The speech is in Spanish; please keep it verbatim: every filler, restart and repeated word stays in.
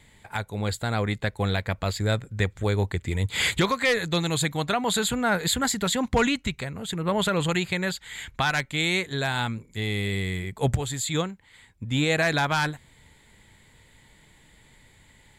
a como están ahorita con la capacidad de fuego que tienen. Yo creo que donde nos encontramos es una es una situación política, ¿no? Si nos vamos a los orígenes, para que la eh, oposición diera el aval